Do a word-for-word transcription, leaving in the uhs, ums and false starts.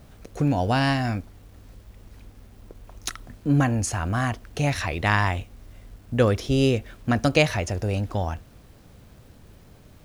คุณหมอว่ามันสามารถแก้ไขได้โดยที่มันต้องแก้ไขจากตัวเองก่อน